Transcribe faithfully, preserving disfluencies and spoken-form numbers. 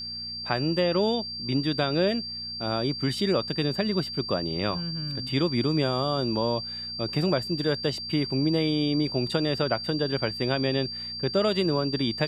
반대로 민주당은 어, 이 불씨를 어떻게든 살리고 싶을 거 아니에요. 그러니까 뒤로 미루면 뭐 어, 계속 말씀드렸다시피 국민의힘이 공천에서 낙천자들 발생하면은 그 떨어진 의원들이 이탈